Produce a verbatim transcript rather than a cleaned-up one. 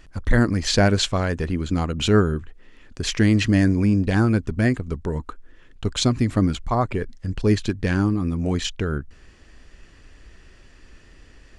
Apparently satisfied that he was not observed, the strange man leaned down at the bank of the brook, took something from his pocket, and placed it down on the moist dirt.